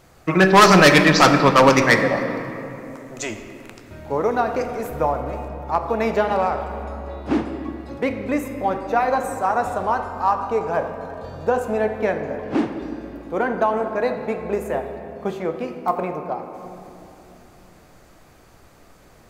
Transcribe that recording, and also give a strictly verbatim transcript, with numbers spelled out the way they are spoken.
उनके लिए थोड़ा सा नेगेटिव साबित होता हुआ दिखाई दे रहा है जी। कोरोना के इस दौर में आपको नहीं जाना बाहर, बिग ब्लिस पहुंचाएगा सारा सामान आपके घर दस मिनट के अंदर। तुरंत डाउनलोड करें बिग ब्लिस ऐप, खुशियों की अपनी दुकान।